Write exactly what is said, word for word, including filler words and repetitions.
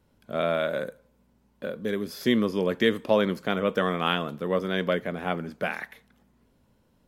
Uh, uh, but it was seemed as though like David Paulino was kind of out there on an island. There wasn't anybody kind of having his back.